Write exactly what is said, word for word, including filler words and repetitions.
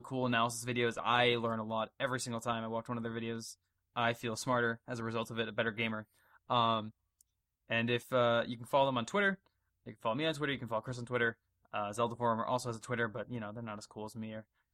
cool analysis videos. I learn a lot every single time I watch one of their videos. I feel smarter as a result of it, a better gamer. Um, and if uh, you can follow them on Twitter, you can follow me on Twitter, you can follow Chris on Twitter. Uh, Zelda Forum also has a Twitter, but, you know, they're not as cool as me or